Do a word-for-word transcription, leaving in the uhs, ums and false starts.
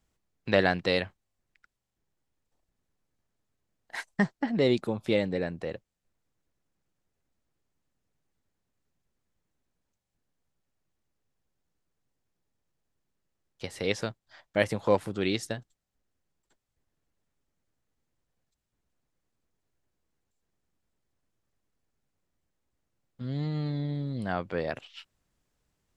Delantero. Debí confiar en delantero. ¿Qué es eso? Parece un juego futurista. Mm, a ver.